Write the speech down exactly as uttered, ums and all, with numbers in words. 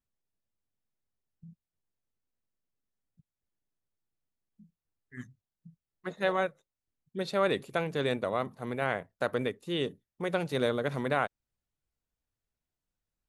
ไม่ใช่ว่าไม่ใช่ว่าเด็กที่ตั้งใจเรียนแต่ว่าทำไม่ได้แต่เป็นเด็กที่ไม่ตั้งใจเรียนแล้วก็ทำไม่ได้